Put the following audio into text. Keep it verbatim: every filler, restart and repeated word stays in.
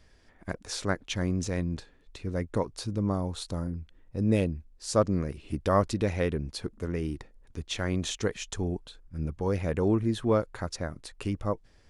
at the slack chain's end till they got to the milestone, and then, suddenly, he darted ahead and took the lead. The chain stretched taut, and the boy had all his work cut out to keep up